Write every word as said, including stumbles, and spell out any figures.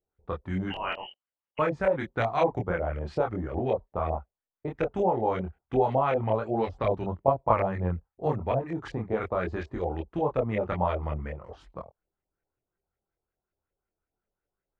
tyymaailma. Vain säilyttää alkuperäinen sävy ja luottaa, että tuolloin tuo maailmalle ulostautunut papparainen on vain yksinkertaisesti ollut tuota mieltä maailman menosta.